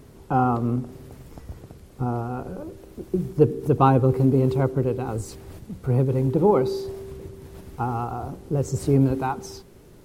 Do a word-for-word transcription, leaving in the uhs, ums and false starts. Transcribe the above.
um, uh, the, the Bible can be interpreted as prohibiting divorce. Uh, let's assume that that's